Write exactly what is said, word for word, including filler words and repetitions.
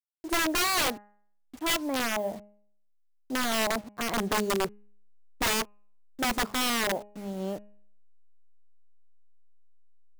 จริงๆก็ชอบแนวแนว อาร์ แอนด์ บี ป๊อปมิวสิคัลนี้